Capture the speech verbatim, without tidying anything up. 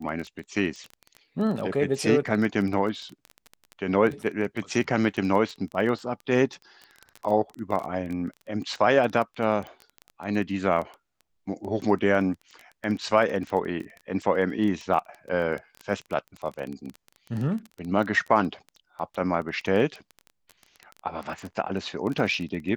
meines P Cs. Hm, Der okay, P C willst du, kann mit dem neues, der, neu, der, der P C kann mit dem neuesten BIOS-Update auch über einen M zwei Adapter eine dieser mo- hochmodernen M zwei N V E, N V M E Sa- äh, Festplatten verwenden. mhm. Bin mal gespannt. Hab dann mal bestellt. Aber was es da alles für Unterschiede gibt,